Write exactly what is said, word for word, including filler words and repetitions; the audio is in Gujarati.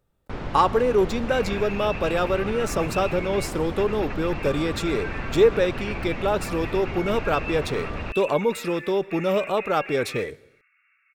આપણે રોજિંદા જીવનમાં પર્યાવરણીય સંસાધનો સ્રોતોનો ઉપયોગ કરીએ છીએ જે પૈકી કેટલાક સ્રોતો પુનઃપ્રાપ્ય છે તો અમુક સ્રોતો પુનઃઅપ્રાપ્ય છે.